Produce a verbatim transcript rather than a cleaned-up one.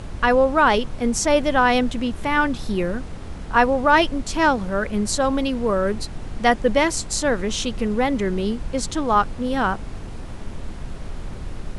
I will write and say that I am to be found here. I will write and tell her in so many words that the best service she can render me is to lock me up.